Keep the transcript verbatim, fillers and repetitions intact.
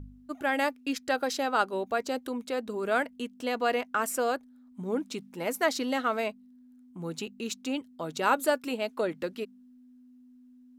पाळीव प्राण्याक इश्ट कशें वागोवपाचें तुमचें धोरण इतलें बरें आसत म्हूण चिंतलेंच नाशिल्लें हावें. म्हजी इश्टीण अजाप जातली हें कळटकीर.